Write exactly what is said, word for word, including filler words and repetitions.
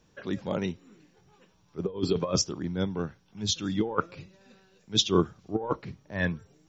funny for those of us that remember Mister York, Mister Rourke, and